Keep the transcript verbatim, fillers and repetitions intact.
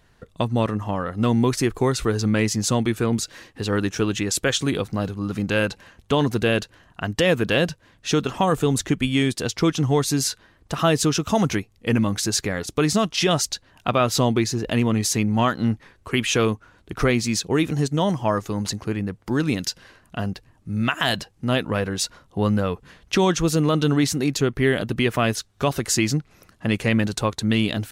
of modern horror, known mostly of course for his amazing zombie films. His early trilogy, especially of Night of the Living Dead, Dawn of the Dead and Day of the Dead, showed that horror films could be used as Trojan horses to hide social commentary in amongst the scares. But he's not just about zombies, as anyone who's seen Martin, Creepshow, The Crazies, or even his non-horror films, including the brilliant and mad Night Riders, will know. George was in London recently to appear at the B F I's Gothic season, and he came in to talk to me and